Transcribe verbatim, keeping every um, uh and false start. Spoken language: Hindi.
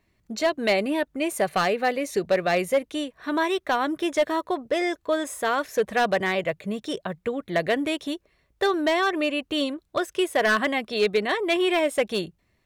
जब मैंने अपने सफाई वाले सुपरवाइज़र की हमारी काम की जगह को बिल्कुल साफ सुथरा बनाए रखने की अटूट लगन देखी तो मैं और मेरी टीम उसकी सराहना किए बिना नहीं रह सकी।